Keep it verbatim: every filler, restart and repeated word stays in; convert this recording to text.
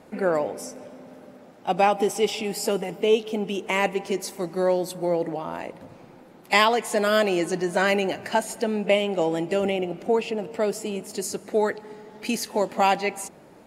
girls about this issue so that they can be advocates for girls worldwide. Alex Anani is designing a custom bangle and donating a portion of the proceeds to support Peace Corps projects